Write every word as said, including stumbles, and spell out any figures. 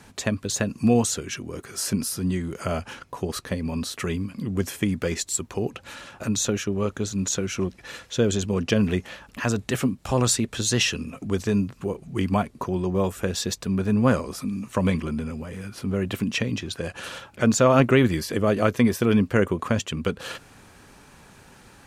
ten percent more social workers since the new uh, course came on stream with fee-based support. And social workers and social services more generally has a different policy position within what we might call the welfare system within Wales and from England in a way. There's some very different changes there. And so I agree with you, Steve. I, I think it's still an empirical question, but